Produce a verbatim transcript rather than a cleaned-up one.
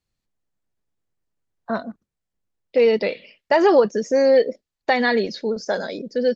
嗯，对对对，但是我只是在那里出生而已，就是